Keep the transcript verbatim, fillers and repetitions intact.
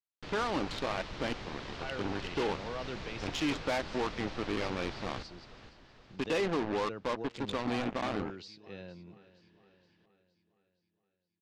Carolyn's side, thankfully, has been restored, and she's back working for the L A Times. Today her work focuses on the environment.